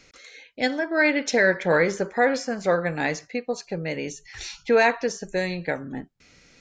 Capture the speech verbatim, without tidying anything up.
In liberated territories, the partisans organized people's committees to act as civilian government.